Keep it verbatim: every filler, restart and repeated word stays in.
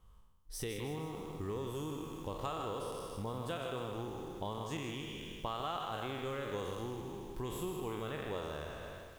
চেগুন, ৰজু, কঁঠাল গছ, মঞ্জাক তম্বু, অঞ্জিলি, পালা আদিৰ দৰে গছবোৰ প্ৰচুৰ পৰিমাণে পোৱা যায়।